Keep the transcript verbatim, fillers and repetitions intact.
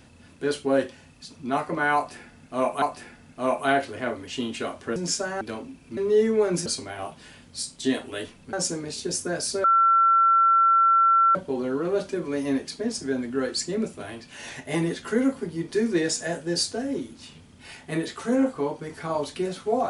This way, knock them out. Oh, out. Oh, I actually have a machine shop press inside. Don't new ones them out gently. It's just that simple. They're relatively inexpensive in the great scheme of things, and it's critical you do this at this stage. And it's critical because guess what?